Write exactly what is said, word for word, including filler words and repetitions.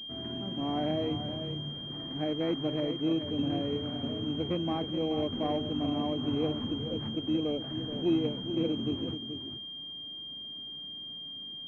Maar hij, hij weet wat hij doet en hij, in het begin maakt hij heel wat fouten, maar nu is hij heel stabiele, goede Eredivisie.